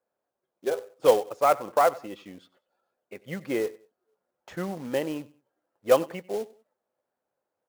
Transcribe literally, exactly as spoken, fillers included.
Yep. So aside from the privacy issues, if you get too many young people